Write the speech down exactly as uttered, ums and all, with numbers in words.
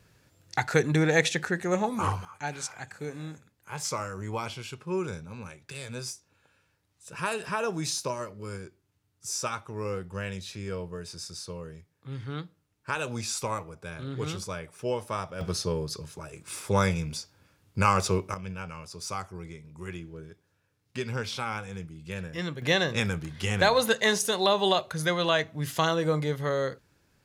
I couldn't do the extracurricular homework. Oh I just I couldn't. I started rewatching Shippuden. I'm like, damn, this. How how do we start with Sakura, Granny Chiyo versus Sasori? Mm-hmm. How did we start with that? Mm-hmm. Which was like four or five episodes of like flames. Naruto, I mean not Naruto, Sakura getting gritty with it. Getting her shine in the beginning. In the beginning. In the beginning. That was the instant level up because they were like, we finally gonna give her